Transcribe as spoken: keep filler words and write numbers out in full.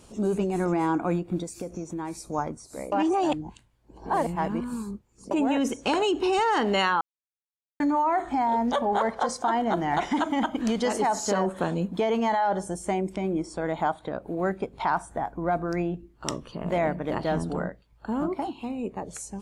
moving it around, or you can just get these nice wide sprays. Yeah. Oh, yeah. You can use any pen now. Noir pen will work just fine in there. You just that have to, so funny. Getting it out is the same thing. You sort of have to work it past that rubbery okay, there, but it does handle. work. Okay. okay, that is so